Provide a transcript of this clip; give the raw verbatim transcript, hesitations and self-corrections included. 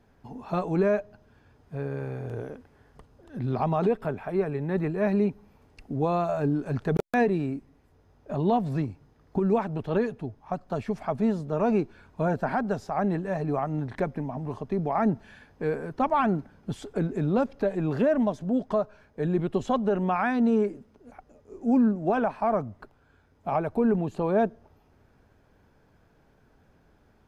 هؤلاء العمالقة الحقيقة للنادي الأهلي، والتباري اللفظي كل واحد بطريقته. حتى شوف حفيظ دراجي وهو يتحدث عن الأهلي وعن الكابتن محمود الخطيب وعن طبعا اللفتة الغير مسبوقة اللي بتصدر معاني قول ولا حرج على كل مستويات